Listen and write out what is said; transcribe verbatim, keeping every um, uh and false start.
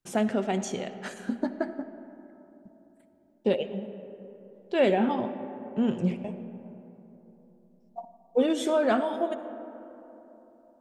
三颗番茄。对对，然后嗯，你说，我就说，然后后面